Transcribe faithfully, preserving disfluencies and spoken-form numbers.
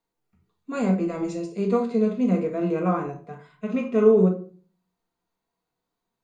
Majapidamisest ei tohtinud midagi välja laenata, et mitte luuvutada